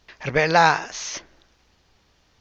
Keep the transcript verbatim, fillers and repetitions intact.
Relax.